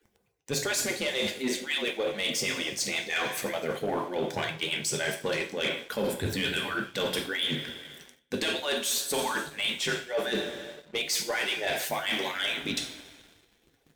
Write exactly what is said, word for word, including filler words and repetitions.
The stress mechanic is really what makes Alien stand out from other horror role-playing games that I've played, like Call of Cthulhu or Delta Green. The double-edged sword nature of it makes riding that fine line between